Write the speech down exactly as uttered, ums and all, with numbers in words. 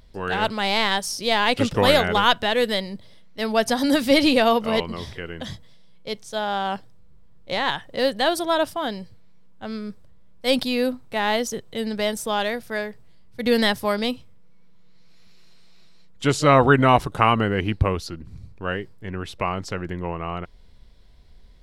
out my ass. Yeah, I can Just play a lot it. better than, than what's on the video. But oh, no kidding. It's, uh, yeah, it, that was a lot of fun. Um, thank you, guys, in the band Slaughter, for, for doing that for me. Just uh, reading off a comment that he posted, right, in response to everything going on.